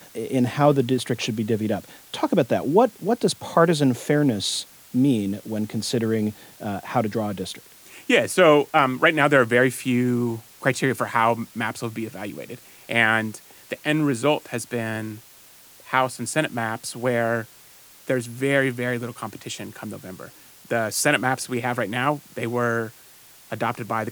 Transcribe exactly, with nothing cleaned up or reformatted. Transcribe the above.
in how the district should be divvied up. Talk about that. What what does partisan fairness mean when considering uh, how to draw a district? Yeah, so um, right now there are very few criteria for how maps will be evaluated. And the end result has been House and Senate maps where there's very, very little competition come November. The Senate maps we have right now, they were adopted by the